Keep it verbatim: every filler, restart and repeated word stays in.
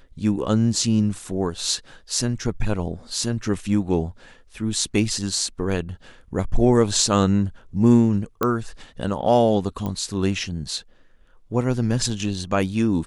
You unseen force, centripetal, centrifugal, through spaces spread, rapport of sun, moon, earth, and all the constellations. What are the messages by you